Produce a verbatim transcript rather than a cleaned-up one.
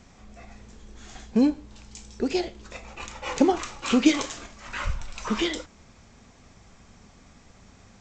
Hmm? Go get it. Come on, go get it. Go get it.